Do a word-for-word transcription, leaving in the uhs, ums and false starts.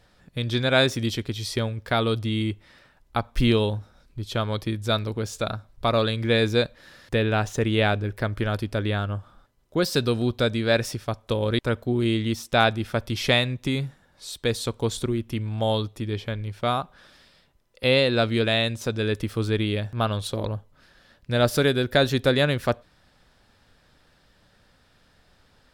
E in generale si dice che ci sia un calo di appeal, diciamo utilizzando questa parola inglese, della Serie A, del campionato italiano. Questo è dovuto a diversi fattori, tra cui gli stadi fatiscenti, spesso costruiti molti decenni fa, e la violenza delle tifoserie, ma non solo. Nella storia del calcio italiano, infatti,